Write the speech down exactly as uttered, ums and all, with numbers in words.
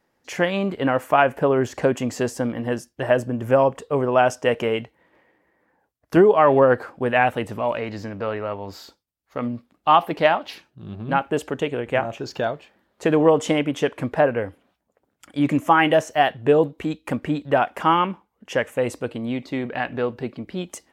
Trained in our Five Pillars coaching system and has, that has been developed over the last decade through our work with athletes of all ages and ability levels, from off the couch, mm-hmm. not this particular couch, not this couch, to the world championship competitor. You can find us at build peak compete dot com. Check Facebook and YouTube at build peak compete.